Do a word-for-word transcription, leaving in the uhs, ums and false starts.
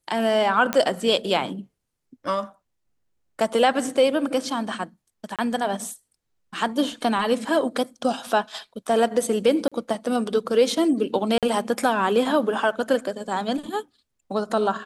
انا عرض ازياء يعني. اه. كانت اللعبه دي تقريبا ما كانتش عند حد، كانت عندنا بس. محدش كان عارفها وكانت تحفه. كنت البس البنت وكنت اهتم بالديكوريشن بالاغنيه اللي هتطلع عليها وبالحركات اللي كانت هتعملها، وكنت اطلعها.